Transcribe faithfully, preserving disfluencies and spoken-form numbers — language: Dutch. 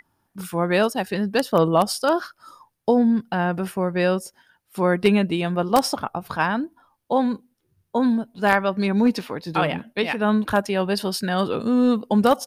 bijvoorbeeld, hij vindt het best wel lastig om uh, bijvoorbeeld voor dingen die hem wat lastiger afgaan, om, om daar wat meer moeite voor te doen. Oh ja, Weet ja. je, dan gaat hij al best wel snel zo, uh, omdat